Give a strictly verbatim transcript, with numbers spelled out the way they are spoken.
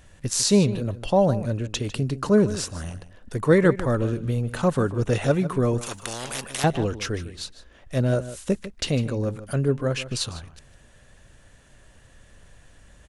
It seemed an appalling undertaking to clear this land, the greater part of it being covered with a heavy growth of balm and adler trees, and a thick tangle of underbrush beside.